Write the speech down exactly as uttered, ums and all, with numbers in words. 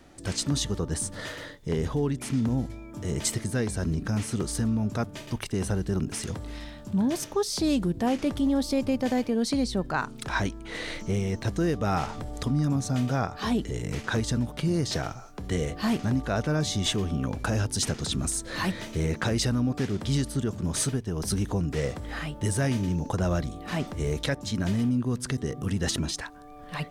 たちの仕事です。えー、法律にも、えー、知的財産に関する専門家と規定されてるんですよ。もう少し具体的に教えていただいてよろしいでしょうか。はい、えー、例えば富山さんが、はいえー、会社の経営者で何か新しい商品を開発したとします。はいえー、会社の持てる技術力のすべてをつぎ込んで、はい、デザインにもこだわり、はいえー、キャッチーなネーミングをつけて売り出しました。